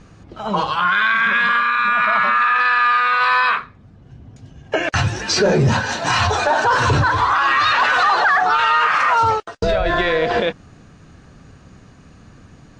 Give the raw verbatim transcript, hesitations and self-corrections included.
亲爱的，是要이게